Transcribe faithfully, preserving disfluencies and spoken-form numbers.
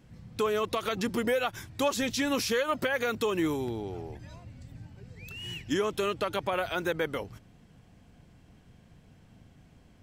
Tonhão toca de primeira. Tô sentindo o cheiro. Pega, Antônio. E o Antônio toca para André Bebel.